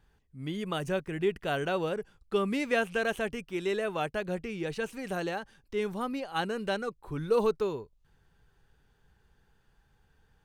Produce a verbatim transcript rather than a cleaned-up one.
मी माझ्या क्रेडिट कार्डावर कमी व्याजदरासाठी केलेल्या वाटाघाटी यशस्वी झाल्या तेव्हा मी आनंदानं खुललो होतो.